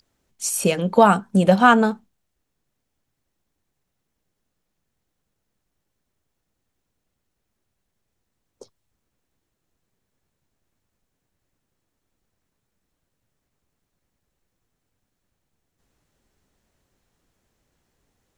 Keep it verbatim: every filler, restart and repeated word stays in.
闲逛，你的话呢？